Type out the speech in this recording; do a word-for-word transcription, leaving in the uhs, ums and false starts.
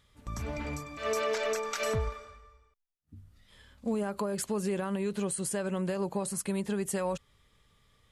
U jakoj eksploziji rano jutros u severnom delu Kosovske Mitrovice